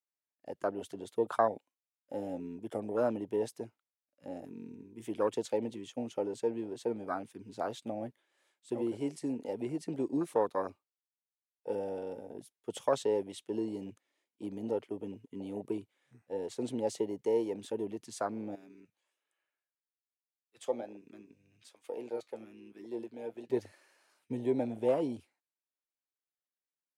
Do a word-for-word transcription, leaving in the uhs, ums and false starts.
at der blev stillet store krav. Øhm, vi konkurrerede med de bedste. Øhm, vi fik lov til at træne med divisionsholdet, selv vi, selvom vi var en femten seksten år. Ikke? Så okay. vi hele tiden, ja, vi hele tiden blev udfordret, øh, på trods af, at vi spillede i en, i en mindre klub end, end i O B. Mm. Øh, sådan som jeg ser det i dag, jamen, så er det jo lidt det samme. Øh, jeg tror, man, man som forældre skal man vælge lidt mere, hvilket miljø man vil være i.